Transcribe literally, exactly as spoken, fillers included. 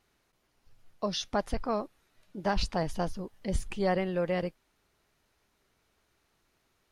Ospatzeko, dasta ezazu ezkiaren lorearekin.